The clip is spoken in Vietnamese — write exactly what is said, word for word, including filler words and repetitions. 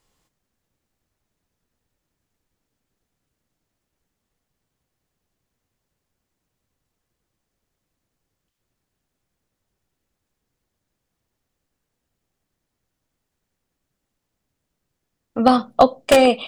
Vâng, OK.